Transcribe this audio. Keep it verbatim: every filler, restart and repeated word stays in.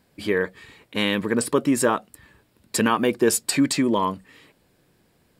here, and we're going to split these up to not make this too, too long.